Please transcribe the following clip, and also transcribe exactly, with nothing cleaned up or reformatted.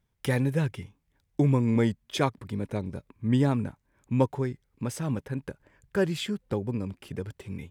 ꯀꯦꯅꯗꯥꯒꯤ ꯎꯃꯪ ꯃꯩ ꯆꯥꯛꯄꯒꯤ ꯃꯇꯥꯡꯗ ꯃꯤꯌꯥꯝꯅ ꯃꯈꯣꯏ ꯃꯁꯥ ꯃꯊꯟꯇ ꯀꯔꯤꯁꯨ ꯇꯧꯕ ꯉꯝꯈꯤꯗꯕ ꯊꯦꯡꯅꯩ꯫